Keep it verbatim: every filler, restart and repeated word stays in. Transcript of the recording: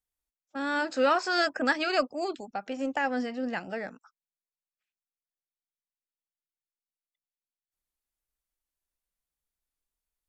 嗯，主要是可能还有点孤独吧，毕竟大部分时间就是两个人嘛。